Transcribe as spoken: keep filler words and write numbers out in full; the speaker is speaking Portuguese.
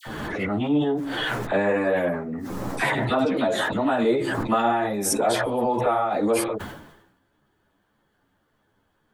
É... Nada demais, não malhei, mas acho que eu vou voltar. Eu gosto